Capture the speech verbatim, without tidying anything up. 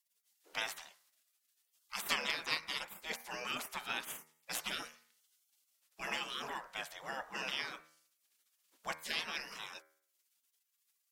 busy. And so now that access for most of us is gone. We're no longer busy. We're, we're now with time on our hands.